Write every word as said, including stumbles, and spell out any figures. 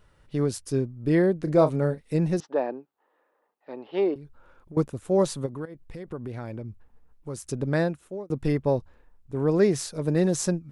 He was to beard the governor in his den, and he, with the force of a great paper behind him, was to demand for the people the release of an innocent